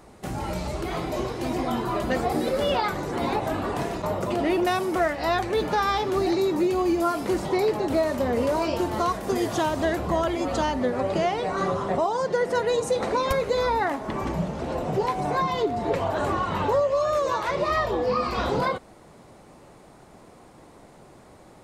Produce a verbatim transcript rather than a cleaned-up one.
Remember, every time we leave you, you have to stay together. You have to talk to each other, call each other, okay? Oh, there's a racing car there! Left side! Woo-hoo!